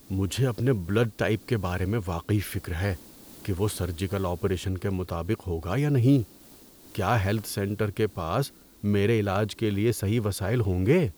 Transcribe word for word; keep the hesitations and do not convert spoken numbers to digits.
مجھے اپنے blood type کے بارے میں واقعی فکر ہے کہ وہ سرجیکل آپریشن کے مطابق ہوگا یا نہیں۔ کیا ہیلتھ سینٹر کے پاس میرے علاج کے لیے صحیح وسائل ہوں گے؟